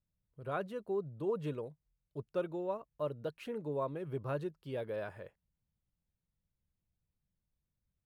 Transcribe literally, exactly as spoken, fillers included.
राज्य को दो जिलों, उत्तर गोवा और दक्षिण गोवा में विभाजित किया गया है।